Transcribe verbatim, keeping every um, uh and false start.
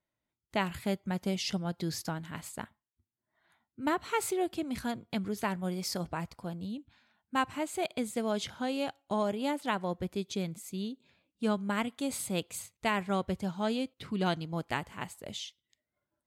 در خدمت شما دوستان هستم. مبحثی رو که میخوایم امروز در موردش صحبت کنیم مبحث ازدواج‌های عاری از روابط جنسی یا مرگ سکس در رابطه‌های طولانی مدت هستش.